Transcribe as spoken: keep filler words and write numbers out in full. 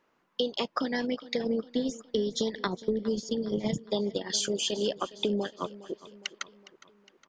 In economic terms, these agents are producing less than their socially optimal output.